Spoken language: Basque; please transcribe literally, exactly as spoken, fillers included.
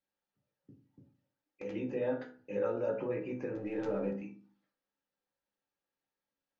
Eliteak eraldatu egiten direla beti.